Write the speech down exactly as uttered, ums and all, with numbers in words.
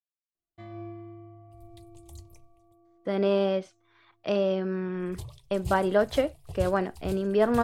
Tenés em, en Bariloche, que bueno, en invierno